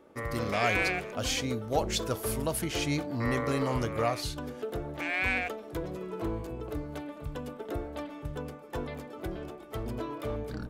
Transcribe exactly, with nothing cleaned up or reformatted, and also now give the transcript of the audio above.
delight as she watched the fluffy sheep nibbling on the grass.